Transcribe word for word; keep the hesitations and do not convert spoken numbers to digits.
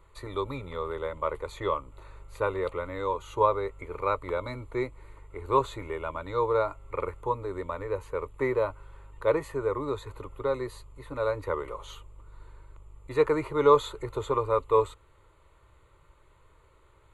Sin dominio de la embarcación. Sale a planeo suave y rápidamente. Es dócil en la maniobra, responde de manera certera, carece de ruidos estructurales y es una lancha veloz. Y ya que dije veloz, estos son los datos